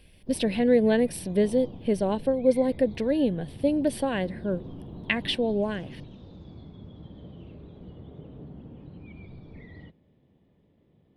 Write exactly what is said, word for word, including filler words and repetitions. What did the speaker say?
Mister Henry Lennox's visit, his offer, was like a dream, a thing beside her actual life.